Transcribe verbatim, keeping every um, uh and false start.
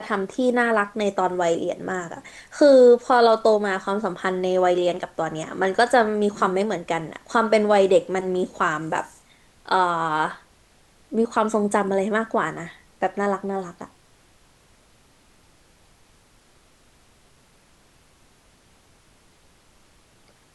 ทำที่น่ารักในตอนวัยเรียนมากอะคือพอเราโตมาความสัมพันธ์ในวัยเรียนกับตอนเนี้ยมันก็จะมีความไม่เหมือนกันอะความเป็นวัยเด็กมันมีความแบบเอ่อมีความทรงจำอะไรมากกว่านะแบบน่ารักน่ารักอะ